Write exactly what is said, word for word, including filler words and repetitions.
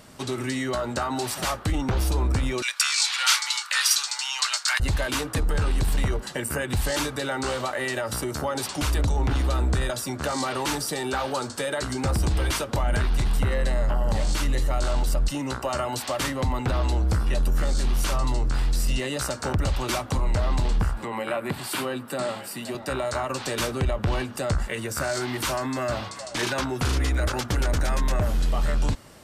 Todo el río andamos happy, no sonrío. Le tiro un Grammy, eso es mío. La calle caliente pero yo frío. El Freddy Fender de la nueva era. Soy Juan Escutia con mi bandera. Sin camarones en la guantera. Y una sorpresa para el que quiera. Y aquí le jalamos, aquí no paramos. Para arriba mandamos y a tu gente lo usamos. Si ella se acopla pues la coronamos. No me la dejes suelta. Si yo te la agarro te le doy la vuelta. Ella sabe mi fama. Le damos duro y la rompo en la cama. Baja con